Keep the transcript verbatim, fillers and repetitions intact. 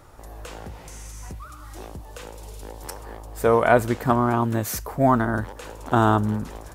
So as we come around this corner, um,